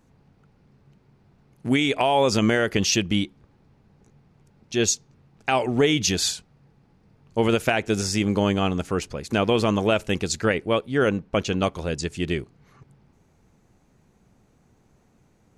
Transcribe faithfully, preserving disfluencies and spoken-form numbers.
We all as Americans should be just outrageous over the fact that this is even going on in the first place. Now, those on the left think it's great. Well, you're a bunch of knuckleheads if you do.